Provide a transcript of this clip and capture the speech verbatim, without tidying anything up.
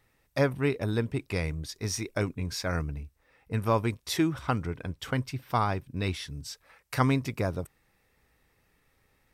Every Olympic Games is the opening ceremony, involving two hundred twenty-five nations coming together.